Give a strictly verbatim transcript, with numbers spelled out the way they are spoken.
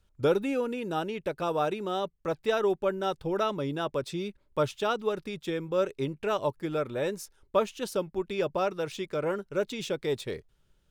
દર્દીઓની નાની ટકાવારીમાં, પ્રત્યારોપણના થોડા મહિના પછી, પશ્ચાદવર્તી ચેમ્બર ઇન્ટ્રાઓક્યુલર લેન્સ પશ્ચસંપુટી અપારદર્શીકરણ રચી શકે છે.